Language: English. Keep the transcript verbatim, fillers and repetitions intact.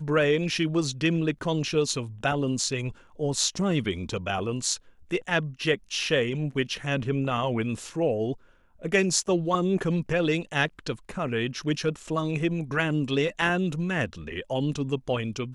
brain she was dimly conscious of balancing, or striving to balance, the abject shame which had him now in thrall, against the one compelling act of courage which had flung him grandly and madly on to the point of